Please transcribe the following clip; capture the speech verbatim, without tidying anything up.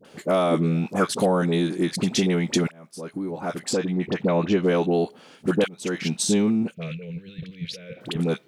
um, Harris-Koren is, is continuing to announce, like, we will have exciting new technology available for demonstration soon. Uh, no one really believes that, given that